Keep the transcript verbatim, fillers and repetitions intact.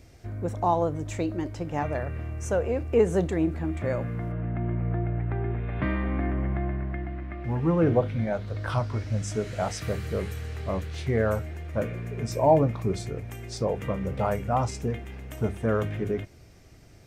with all of the treatment together. So it is a dream come true. We're really looking at the comprehensive aspect of, of care that is all inclusive. So from the diagnostic to therapeutic.